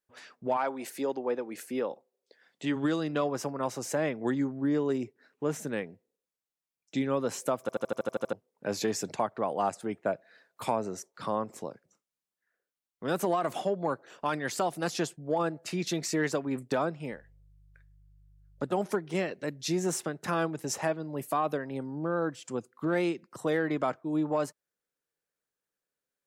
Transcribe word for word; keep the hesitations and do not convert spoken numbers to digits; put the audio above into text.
why we feel the way that we feel? Do you really know what someone else is saying? Were you really listening? Do you know the stuff that, as Jason talked about last week, that causes conflict? I mean, that's a lot of homework on yourself, and that's just one teaching series that we've done here. But don't forget that Jesus spent time with his heavenly Father, and he emerged with great clarity about who he was.